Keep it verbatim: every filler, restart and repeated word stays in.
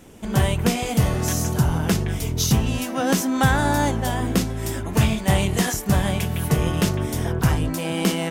My greatest star, she was my life.